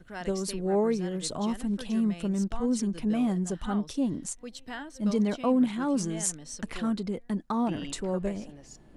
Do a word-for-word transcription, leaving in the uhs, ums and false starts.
Those warriors often came from imposing commands upon kings, and in their own houses accounted it an honor to obey.